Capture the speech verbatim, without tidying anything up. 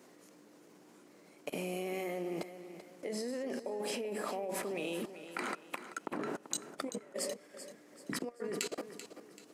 And this is an okay call for me. Yes. It's more of this